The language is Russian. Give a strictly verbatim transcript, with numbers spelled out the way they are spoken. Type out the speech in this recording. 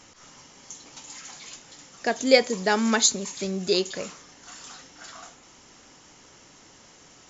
котлеты домашние с индейкой